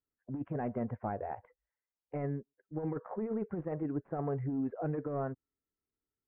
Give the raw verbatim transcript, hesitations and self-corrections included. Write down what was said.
we can identify that. And when we're clearly presented with someone who's undergone